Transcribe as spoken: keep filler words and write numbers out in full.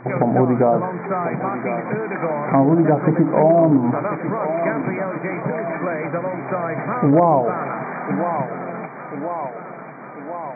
From Odegaard. And Odegaard takes it on. Wow. Wow. Wow. Wow.